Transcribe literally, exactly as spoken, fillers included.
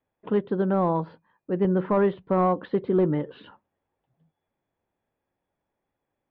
directly to the north within the Forest Park city limits.